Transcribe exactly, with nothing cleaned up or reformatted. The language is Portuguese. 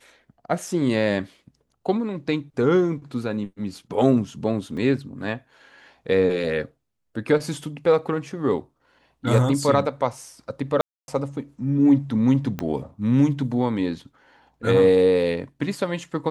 Assim, é, como não tem tantos animes bons, bons mesmo, né? É, porque eu assisto tudo pela Crunchyroll. E a Aham, temporada, sim. pass... a temporada passada foi muito, muito boa. Muito boa mesmo. Aham. É, principalmente por